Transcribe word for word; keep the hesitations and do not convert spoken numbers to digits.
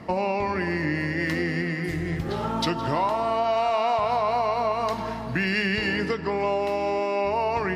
Glory to God be the glory.